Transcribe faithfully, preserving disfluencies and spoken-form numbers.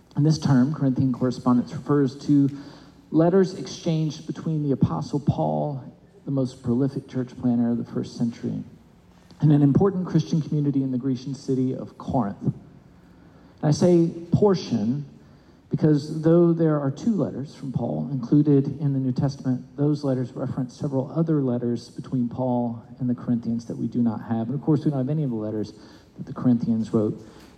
And this term, Corinthian correspondence, refers to letters exchanged between the Apostle Paul, the most prolific church planner of the first century, and an important Christian community in the Grecian city of Corinth. And I say portion because though there are two letters from Paul included in the New Testament, those letters reference several other letters between Paul and the Corinthians that we do not have. And of course, we don't have any of the letters that the Corinthians wrote